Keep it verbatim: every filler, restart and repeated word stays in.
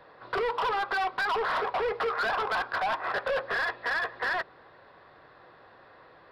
Procura dar o circuito na caixa.